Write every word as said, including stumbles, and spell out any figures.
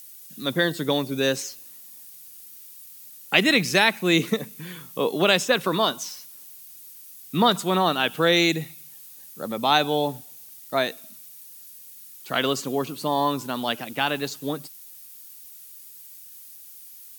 My parents are going through this. I did exactly what I said for months. Months went on. I prayed, read my Bible, right? Tried to listen to worship songs, and I'm like, I gotta just want to.